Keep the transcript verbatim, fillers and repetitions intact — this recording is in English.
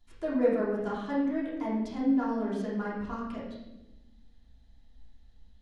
the river with a hundred and ten dollars in my pocket.